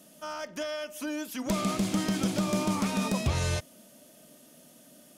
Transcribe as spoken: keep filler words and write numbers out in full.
Like that since you walked through the door.